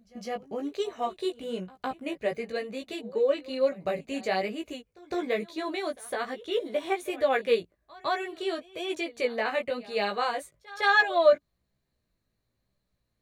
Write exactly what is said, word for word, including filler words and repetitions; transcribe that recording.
जब उनकी hockey team अपने प्रतिद्वंदी के गोल की ओर बढ़ती जा रही थी तो लड़कियों में उत्साह की लहर सी दौड़ गई और उनकी उत्तेजित चिल्लाहटों की आवाज चारों ओर।